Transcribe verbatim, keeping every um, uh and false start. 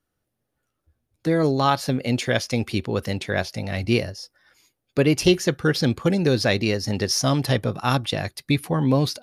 There are lots of interesting people with interesting ideas, but it takes a person putting those ideas into some type of object before most